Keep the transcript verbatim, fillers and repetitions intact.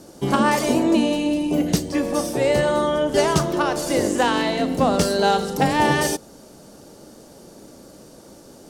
Hiding need to fulfill their heart's desire for love's past.